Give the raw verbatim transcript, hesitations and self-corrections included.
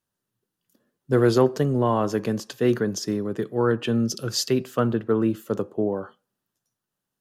The resulting laws against vagrancy were the origins of state-funded relief for the poor.